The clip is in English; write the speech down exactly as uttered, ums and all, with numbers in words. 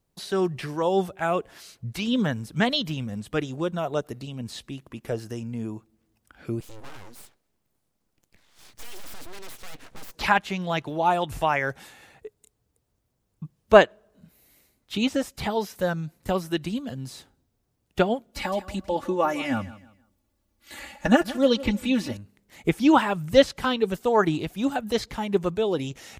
also drove out demons, many demons, but he would not let the demons speak because they knew who he was. Jesus' ministry was catching like wildfire. But Jesus tells them, tells the demons, don't tell people who I am. And that's really confusing. If you have this kind of authority, if you have this kind of ability,